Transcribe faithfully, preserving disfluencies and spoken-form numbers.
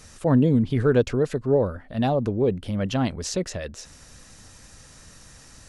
Before noon, he heard a terrific roar, and out of the wood came a giant with six heads.